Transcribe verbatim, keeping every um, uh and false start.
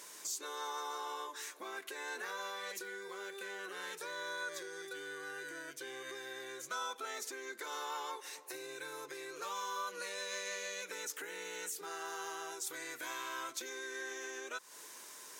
Snow, what can I do? What can I do? There's no place to go. It'll be lonely this Christmas without you.